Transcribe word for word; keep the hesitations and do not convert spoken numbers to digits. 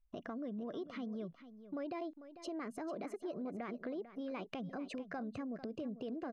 sẽ có người mua ít hay nhiều. Mới đây, trên mạng xã hội đã xuất hiện một đoạn clip ghi lại cảnh ông chú cầm theo một túi tiền tiến vào